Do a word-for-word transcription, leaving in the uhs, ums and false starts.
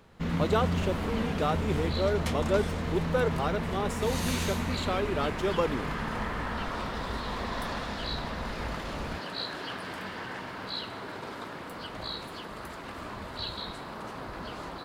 અજાતશત્રુની ગાદી હેઠળ મગધ ઉત્તર ભારતમાં સૌથી શક્તિશાળી રાજ્ય બન્યું.